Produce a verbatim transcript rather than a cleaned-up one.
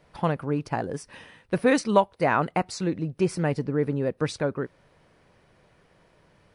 iconic retailers. The first lockdown absolutely decimated the revenue at Briscoe Group.